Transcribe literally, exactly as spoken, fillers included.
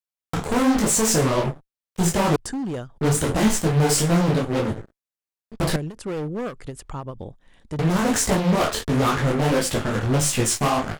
According to Cicero, his daughter Tullia was the best and most learned of women, but her literary work, it is probable, did not extend much beyond her letters to her illustrious father.